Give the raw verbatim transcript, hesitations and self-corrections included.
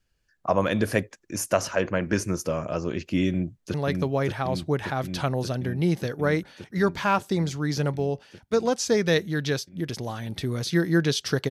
Aber im Endeffekt ist das halt mein Business da. Also ich gehe in... Like the White House would have tunnels underneath it, right? Your path seems reasonable, but let's say that you're just you're just lying to us. You're you're just tricking